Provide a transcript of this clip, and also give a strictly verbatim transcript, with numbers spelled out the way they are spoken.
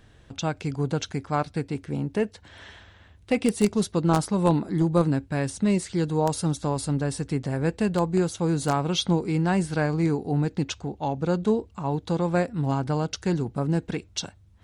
čak i gudački kvartet i kvintet, tek je ciklus pod naslovom Ljubavne pesme iz hiljadu osamsto osamdeset devete. dobio svoju završnu i najzreliju umetničku obradu autorove mladalačke ljubavne priče.